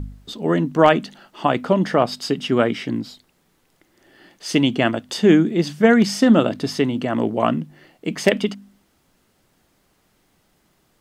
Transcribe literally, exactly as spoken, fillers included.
or in bright, high contrast situations. Cine Gamma two is very similar to Cine Gamma one, except it